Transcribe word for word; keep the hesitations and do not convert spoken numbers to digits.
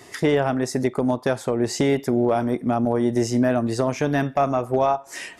écrire, à me laisser des commentaires sur le site ou à m'envoyer des emails en me disant je n'aime pas ma voix,